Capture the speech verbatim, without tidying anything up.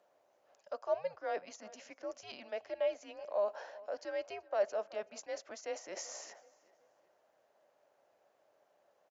A common gripe is the difficulty in mechanizing or automating parts of their business processes.